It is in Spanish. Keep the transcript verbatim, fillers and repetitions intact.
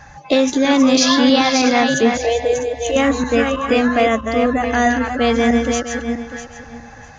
Es la energía de las diferencias de temperatura a diferentes